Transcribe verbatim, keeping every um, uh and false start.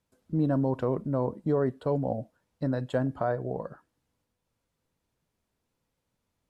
Minamoto no Yoritomo in the Genpei War.